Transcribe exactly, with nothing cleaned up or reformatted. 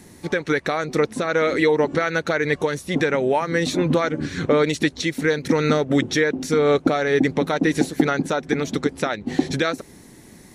Putem pleca într-o țară europeană care ne consideră oameni și nu doar uh, niște cifre într-un buget uh, care, din păcate, este subfinanțat de nu știu câți ani. Și de asta